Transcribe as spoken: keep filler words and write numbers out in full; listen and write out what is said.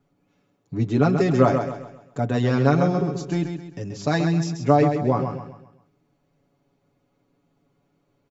Vigilante Drive, Kadayanallur Street and Science Drive one.